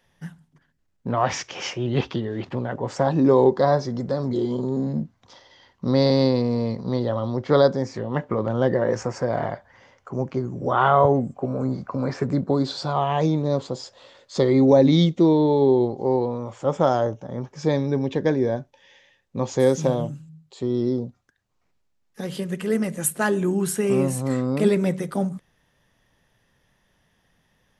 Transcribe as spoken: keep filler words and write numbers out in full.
No, es que sí, es que yo he visto unas cosas locas, así que también me, me llama mucho la atención, me explota en la cabeza, o sea, como que wow, como, como ese tipo hizo esa vaina, o sea, s- se ve igualito, o, no sé, o sea, también es que se ven de mucha calidad, no sé, o sea, Sí. sí, Hay gente que le mete hasta luces, que ujú, le mete con